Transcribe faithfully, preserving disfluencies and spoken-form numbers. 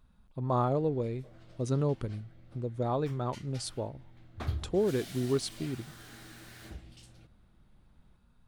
A mile away was an opening in the valley mountainous wall. Toward it we were speeding.